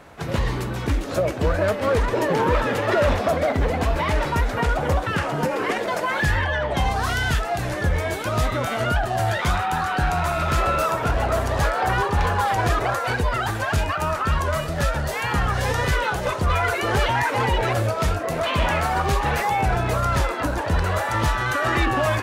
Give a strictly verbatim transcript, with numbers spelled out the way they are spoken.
So wherever it